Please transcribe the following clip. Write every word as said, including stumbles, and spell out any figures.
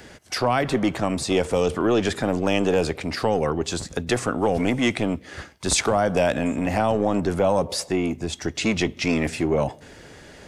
tried to become C F Os, but really just kind of landed as a controller, which is a different role. Maybe you can describe that and, and how one develops the, the strategic gene, if you will.